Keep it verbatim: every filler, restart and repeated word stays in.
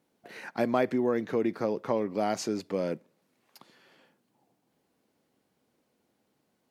I might be wearing Cody colored glasses, but